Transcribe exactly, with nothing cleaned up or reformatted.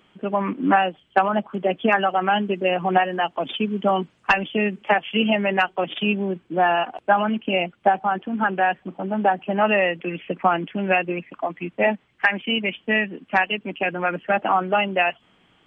از زمان کودکی علاقه‌مند به هنر نقاشی بودم. همیشه تفریحم نقاشی بود و زمانی که در پانتون هم درس می‌خوندم در کنار دروس پانتون و دروس کامپیوتر همیشه رشته تعقیب می‌کردم و به صورت آنلاین درس